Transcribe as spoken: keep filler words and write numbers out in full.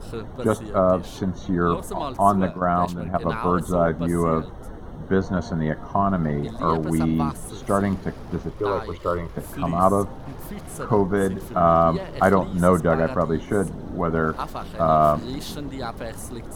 just uh, since you're on the ground and have a bird's eye view of business and the economy, are we starting to, does it feel like we're starting to come out of COVID? Um, I don't know, Doug, I probably should, whether uh,